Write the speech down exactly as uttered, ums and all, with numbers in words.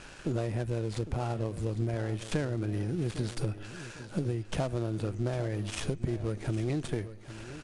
they have that as a part of the marriage ceremony. This is the, the covenant of marriage that people are coming into.